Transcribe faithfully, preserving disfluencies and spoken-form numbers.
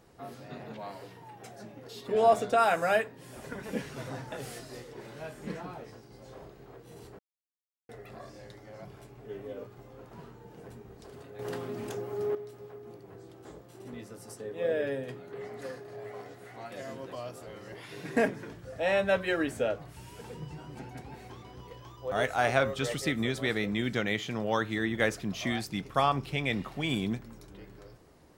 Cool loss of time, right? There you go. He needs us to save. Yay! Yeah, we'll boss over. And that'd be a reset. All right, I have just received news. We have a new donation war here. You guys can choose the prom king and queen.